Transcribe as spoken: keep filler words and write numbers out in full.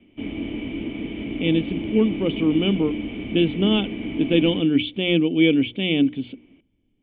And it's important for us to remember that it's not that they don't understand what we understand, because